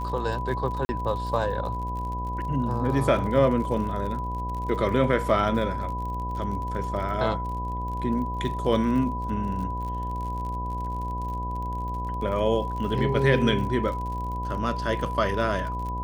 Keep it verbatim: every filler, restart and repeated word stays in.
คนเลยเป็นคนผลิตหลอดไฟเหรอเอดิสันก็เป็นคนอะไรนะเกี่ยวกับเรื่องไฟฟ้าเนี่ยแหละครับทำไฟฟ้าคิดคิดค้นอืมแล้วมันจะมีประเทศหนึ่งที่แบบสามารถใช้กับไฟได้อ่ะ